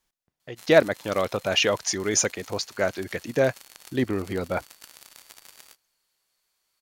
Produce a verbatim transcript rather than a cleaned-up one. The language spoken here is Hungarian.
Egy gyermeknyaraltatási akció részeként hoztuk át őket ide, Libreville-be.